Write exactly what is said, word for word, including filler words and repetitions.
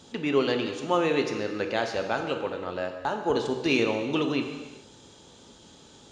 பீரோவில் நீங்கள் சும்மாவே வச்சுன்னு இருந்த கேஷை பேங்க்கில் போட்டனால பேங்க்கோட சொத்து ஏறும், உங்களுக்கும்